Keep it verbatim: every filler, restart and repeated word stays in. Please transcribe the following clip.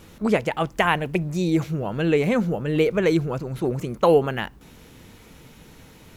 กูอยากจะเอาจานไปยีหัวมันเลยให้หัวมันเละไปเลยหัวสูงๆสิงโตมันอะ